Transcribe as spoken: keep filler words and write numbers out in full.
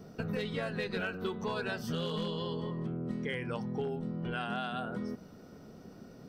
y alegrar tu corazón, que los cumplas